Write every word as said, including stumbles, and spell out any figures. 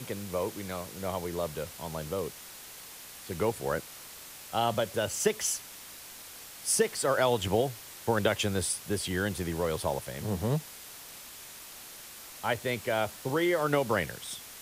can vote. We know, we know how we love to online vote. So go for it. Uh, but uh, six, six are eligible for induction this, this year into the Royals Hall of Fame. Mm-hmm. I think uh, three are no-brainers.